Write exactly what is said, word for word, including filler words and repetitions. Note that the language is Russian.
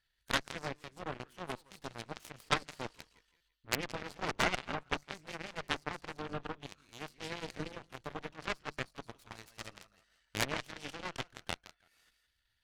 Красивая фигура, лицо воспитанное, в общем, все в шоке. Мне повезло, да, я в последнее время посматриваю на других. Если я извиню, это будет ужасный поступок с моей стороны. Мне очень не жалко.